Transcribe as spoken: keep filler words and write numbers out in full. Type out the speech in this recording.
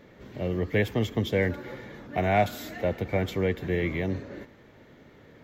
uh, the replacement is concerned, and I ask that the council write today again